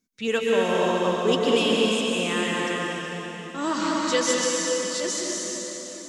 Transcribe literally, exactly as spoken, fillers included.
beautiful awakenings and oh, just, just